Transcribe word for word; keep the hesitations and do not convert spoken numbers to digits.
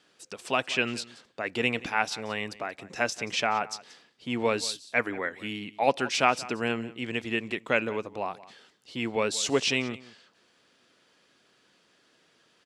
deflections, by getting in passing lanes, by contesting shots. He was everywhere. He altered shots at the rim, even if he didn't get credited with a block. He was switching